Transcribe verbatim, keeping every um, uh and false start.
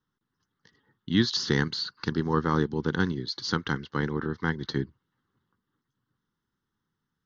Used stamps can be more valuable than unused, sometimes by an order of magnitude.